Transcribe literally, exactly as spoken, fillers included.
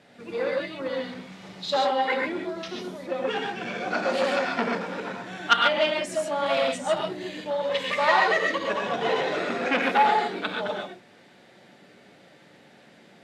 There you win. Shall I do work for freedom? And then this alliance of the people, by the people, for the people.